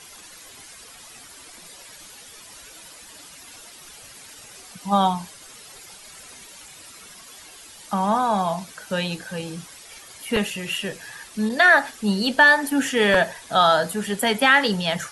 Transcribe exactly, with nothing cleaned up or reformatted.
哦。哦，可以可以，确实是。嗯，那你一般就是呃，就是在家里面除